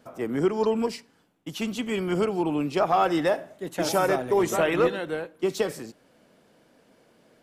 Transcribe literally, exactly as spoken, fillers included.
diye mühür vurulmuş. İkinci bir mühür vurulunca haliyle geçersiz işaretli oy sayılıp geçersiz.